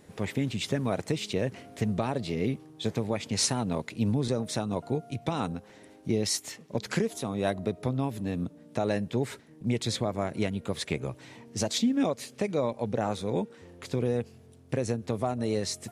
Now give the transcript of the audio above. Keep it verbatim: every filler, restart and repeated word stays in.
poświęcić temu artyście, tym bardziej, że to właśnie Sanok i Muzeum w Sanoku i pan jest odkrywcą jakby ponownym talentów Mieczysława Janikowskiego. Zacznijmy od tego obrazu, który prezentowany jest